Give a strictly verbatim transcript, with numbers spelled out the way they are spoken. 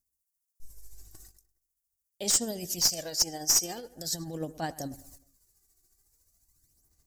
És un edifici residencial desenvolupat amb